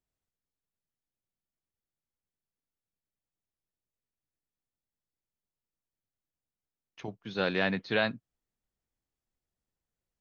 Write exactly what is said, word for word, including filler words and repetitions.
Çok güzel yani tren